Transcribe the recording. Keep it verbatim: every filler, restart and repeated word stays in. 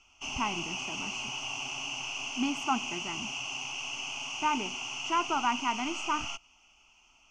تری داشته باشید. مسواک بزنید. بله، شاید باور کردنش سخت